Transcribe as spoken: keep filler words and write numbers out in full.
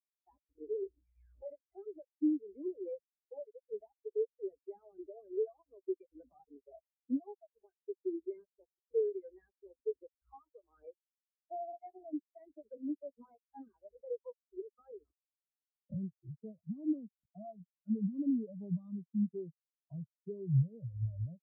But in terms of who really is, boy, this is actually basically a gel ongoing. We all hope we get to the bottom of it. Nobody wants to see national security or national secrets compromised for whatever incentive the leaders might have. Everybody hopes to be higher. And so how much of, I mean, how many of Obama's people are still there, though? That's